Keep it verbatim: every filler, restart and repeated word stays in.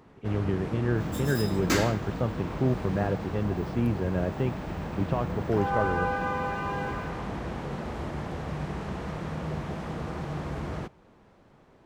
and you'll get entered, entered into a drawing for something cool for Matt at the end of the season. And I think we talked before we started with